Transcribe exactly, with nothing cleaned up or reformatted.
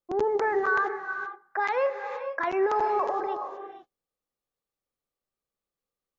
மூன்று நாட்கள் கல்லூரி